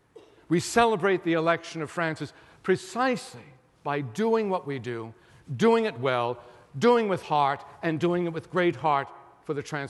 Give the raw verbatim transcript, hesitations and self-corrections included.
We celebrate the election of Francis precisely by doing what we do, doing it well, doing with heart, and doing it with great heart for the transformation.